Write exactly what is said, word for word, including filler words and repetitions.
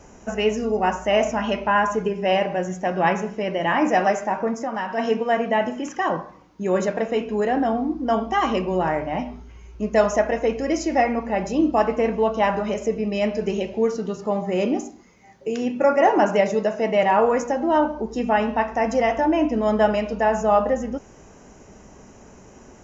Às vezes o acesso a repasse de verbas estaduais e federais, ela está condicionado à regularidade fiscal. E hoje a prefeitura não não está regular, né? Então, se a prefeitura estiver no CADIM, pode ter bloqueado o recebimento de recursos dos convênios e programas de ajuda federal ou estadual, o que vai impactar diretamente no andamento das obras e do